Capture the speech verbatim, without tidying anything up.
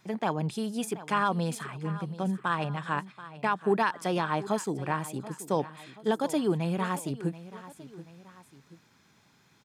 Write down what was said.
ตั้งแต่วันที่ยี่สิบเก้าเมษายนเป็นต้นไปนะคะดาวพุธอะจะย้ายเข้าสู่ราศีพฤษภแล้วก็จะอยู่ในราศีพฤษภ